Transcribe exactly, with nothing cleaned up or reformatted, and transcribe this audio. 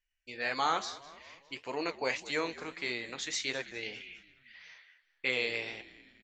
y demás. Y por una cuestión, creo que no sé si era de, eh,